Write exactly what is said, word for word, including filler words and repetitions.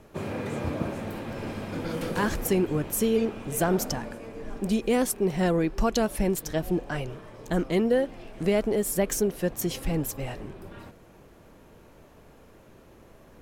achtzehn Uhr zehn, Samstag. Die ersten Harry Potter-Fans treffen ein. Am Ende werden es sechsundvierzig Fans werden.